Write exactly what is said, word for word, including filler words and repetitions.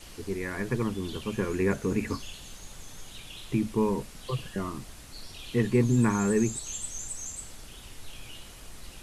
que quería el reconocimiento social obligatorio. Tipo, o sea, es que nada de vi-